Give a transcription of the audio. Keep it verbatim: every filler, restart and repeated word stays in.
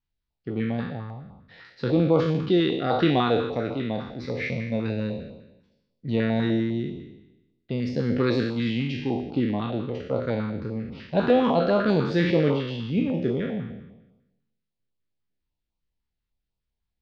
Gimana? Segundo gosto que a queimada, por causa da queimada, o pessoal chama, na verdade. E aí tem isso também, por exemplo, de de coco queimado, eu gosto pra caramba também. Até uma, até uma pergunta, você chama de Didi também?